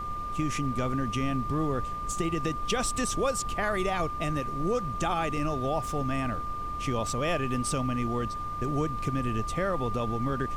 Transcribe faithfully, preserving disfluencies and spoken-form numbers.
Execution Governor Jan Brewer stated that justice was carried out and that Wood died in a lawful manner. She also added, in so many words, that Wood committed a terrible double murder